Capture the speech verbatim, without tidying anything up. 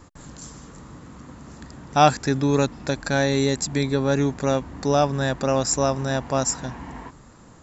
ах ты дура такая я тебе говорю про плавная православная пасха